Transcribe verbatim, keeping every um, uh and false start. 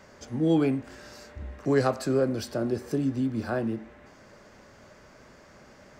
So moving, we have to understand the three D behind it.